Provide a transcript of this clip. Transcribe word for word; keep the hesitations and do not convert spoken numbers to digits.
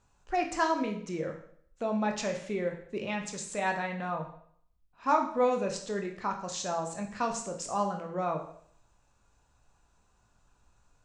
Pray tell me, dear, though much I fear, the answer sad I know, how grow the sturdy cockle shells and cowslips all in a row?